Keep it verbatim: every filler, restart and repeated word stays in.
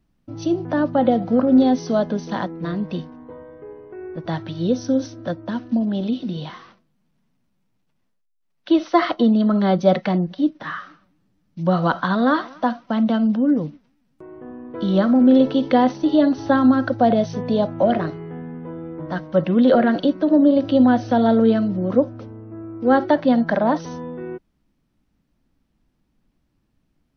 cinta pada gurunya suatu saat nanti. Tetapi Yesus tetap memilih dia. Kisah ini mengajarkan kita bahwa Allah tak pandang bulu. Ia memiliki kasih yang sama kepada setiap orang. Tak peduli orang itu memiliki masa lalu yang buruk, watak yang keras,